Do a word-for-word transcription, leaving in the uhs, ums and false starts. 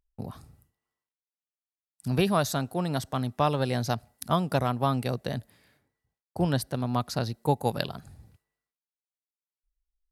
Vihoissaan kuningas pani palvelijansa ankaraan vankeuteen, kunnes tämä maksaisi koko velan.